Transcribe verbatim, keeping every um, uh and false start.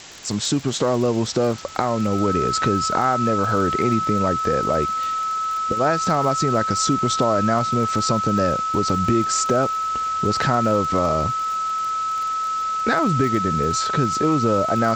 some superstar level stuff, I don't know what is, because I've never heard anything like that. Like, the last time I seen like a superstar announcement for something that was a big step was kind of, uh, that was bigger than this, because it was a announcement